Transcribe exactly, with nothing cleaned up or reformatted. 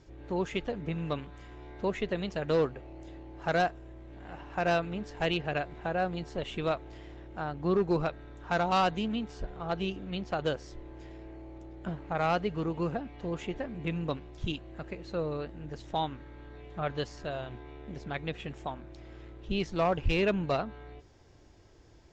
Toshita Bimbam. Toshita means adored. Hara, Hara means Harihara. Hara means uh, Shiva. Uh, Guru Guha. Haradi means Adi means others. Uh, Haradi Guru Guha Toshita Bimbam. He. Okay, so in this form or this uh, this magnificent form, he is Lord Heramba.